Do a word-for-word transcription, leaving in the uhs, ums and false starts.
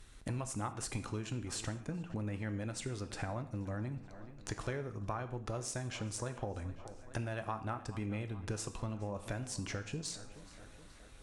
And must not this conclusion be strengthened when they hear ministers of talent and learning declare that the Bible does sanction slaveholding, and that it ought not to be made a disciplinable offense in churches?